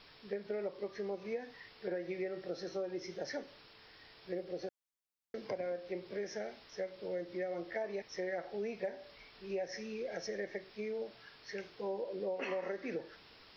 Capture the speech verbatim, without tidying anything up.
dentro de los próximos días, pero allí viene un proceso de licitación. Viene un proceso para ver qué empresa, ¿cierto?, o entidad bancaria se adjudica y así hacer efectivo, ¿cierto?, los, los retiros.